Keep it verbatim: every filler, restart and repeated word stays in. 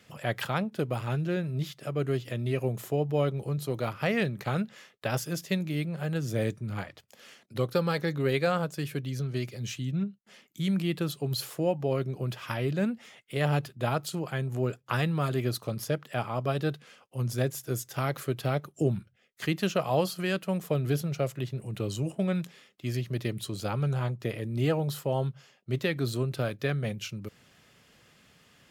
Erkrankte behandeln, nicht aber durch Ernährung vorbeugen und sogar heilen kann, das ist hingegen eine Seltenheit. Doktor Michael Greger hat sich für diesen Weg entschieden. Ihm geht es ums Vorbeugen und Heilen. Er hat dazu ein wohl einmaliges Konzept erarbeitet und setzt es Tag für Tag um. Kritische Auswertung von wissenschaftlichen Untersuchungen, die sich mit dem Zusammenhang der Ernährungsform mit der Gesundheit der Menschen befassen.